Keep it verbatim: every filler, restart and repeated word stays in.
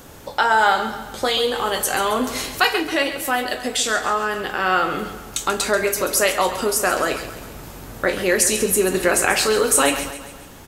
um, plain on its own. If I can find a picture on um, on Target's website, I'll post that like right here so you can see what the dress actually looks like.